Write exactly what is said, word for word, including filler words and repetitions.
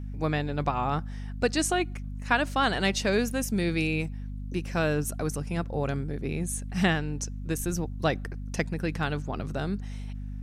women in a bar, but just like kind of fun. And I chose this movie because I was looking up autumn movies, and this is like technically kind of one of them.